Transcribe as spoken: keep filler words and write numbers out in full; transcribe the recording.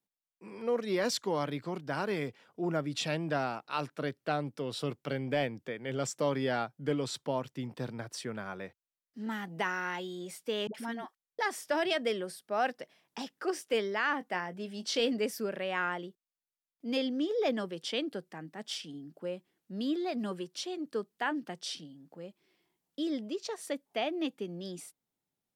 Non riesco a ricordare una vicenda altrettanto sorprendente nella storia dello sport internazionale. Ma dai, Stefano, la storia dello sport è costellata di vicende surreali. Nel millenovecentottantacinque, millenovecentottantacinque, il diciassettenne tennista